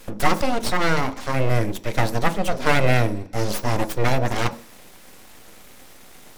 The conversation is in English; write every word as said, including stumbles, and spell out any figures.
Definitely it's not high noons, because the difference with high noon is that it's made without